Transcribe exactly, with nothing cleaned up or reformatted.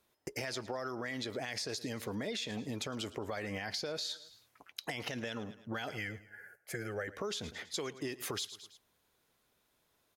it has a broader range of access to information in terms of providing access and can then route you to the right person. So it, it for